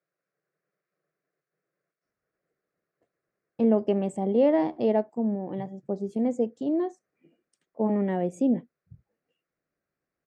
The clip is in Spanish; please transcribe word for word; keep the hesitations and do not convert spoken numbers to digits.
En lo que me saliera era como en las exposiciones equinas con una vecina.